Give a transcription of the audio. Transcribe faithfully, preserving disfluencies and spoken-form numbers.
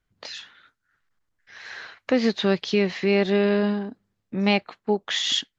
Pois eu estou aqui a ver eh, MacBooks.